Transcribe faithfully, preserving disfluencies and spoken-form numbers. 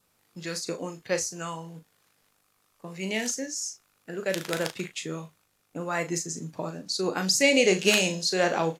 just your own personal conveniences, and look at the broader picture and why this is important. So I'm saying it again so that our